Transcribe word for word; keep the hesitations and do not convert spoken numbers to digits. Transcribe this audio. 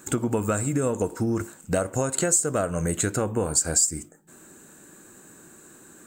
گفتگو با وحید آقاپور در پادکست برنامه کتاب باز هستید.